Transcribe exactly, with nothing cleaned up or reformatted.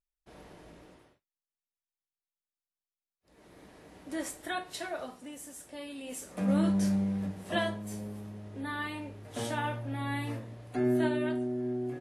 The structure of this scale is root, flat nine, sharp nine, third,